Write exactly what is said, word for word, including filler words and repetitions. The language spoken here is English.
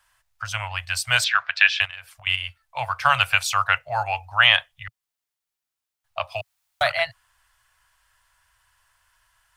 presumably dismiss your petition if we overturn the Fifth Circuit, or will grant you uphold. Right, and